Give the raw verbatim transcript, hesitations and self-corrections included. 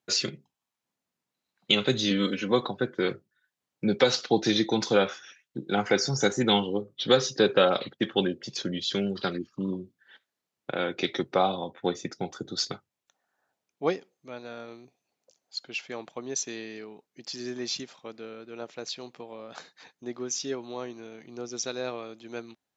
Sion. Et en fait, je, je vois qu'en fait, euh, ne pas se protéger contre la, l'inflation, c'est assez dangereux. Je sais pas si t'as, t'as opté pour des petites solutions ou t'investis euh, quelque part pour essayer de contrer tout cela. Oui, ben, la- ce que je fais en premier, c'est euh, utiliser les chiffres de, de l'inflation pour euh, négocier au moins une, une hausse de salaire euh, du même.